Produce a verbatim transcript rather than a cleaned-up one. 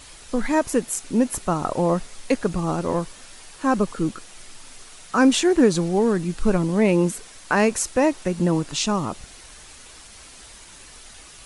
Perhaps it's Mitzpah or Ichabod or Habakkuk. I'm sure there's a word you put on rings. I expect they'd know at the shop.